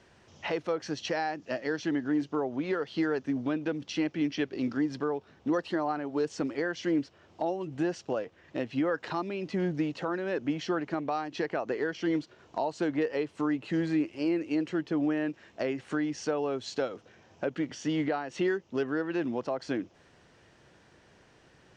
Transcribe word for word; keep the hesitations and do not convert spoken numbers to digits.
Hey folks, it's Chad at Airstream in Greensboro. We are here at the Wyndham Championship in Greensboro, North Carolina with some Airstreams on display. And if you are coming to the tournament, be sure to come by and check out the Airstreams. Also get a free koozie and enter to win a free solo stove. Hope you can see you guys here. Live Riveted, and we'll talk soon.